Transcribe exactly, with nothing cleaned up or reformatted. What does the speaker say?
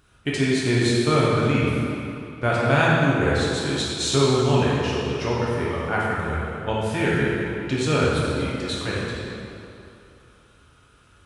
It is his firm belief that man who rests his sole knowledge of the geography of Africa on theory deserves to be discredited.